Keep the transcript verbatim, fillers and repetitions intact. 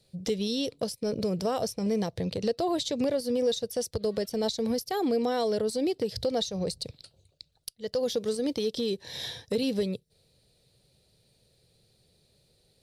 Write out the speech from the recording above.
дві основ, ну, два основні напрямки. Для того, щоб ми розуміли, що це сподобається нашим гостям, ми мали розуміти, хто наші гості. Для того, щоб розуміти, який рівень